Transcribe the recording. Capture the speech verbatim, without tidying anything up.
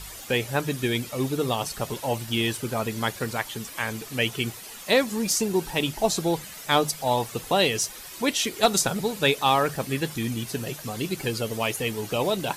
they have been doing over the last couple of years regarding microtransactions and making every single penny possible out of the players. Which, understandable, they are a company that do need to make money because otherwise they will go under.